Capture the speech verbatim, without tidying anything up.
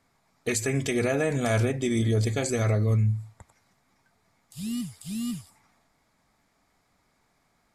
Está integrada en la Red de Bibliotecas de Aragón.